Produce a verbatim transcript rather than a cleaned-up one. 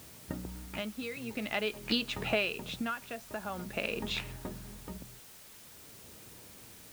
And here you can edit each page, not just the home page.